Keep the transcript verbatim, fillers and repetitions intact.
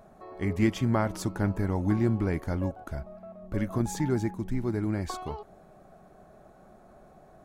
E il dieci marzo canterò William Blake a Lucca per il Consiglio esecutivo dell'UNESCO.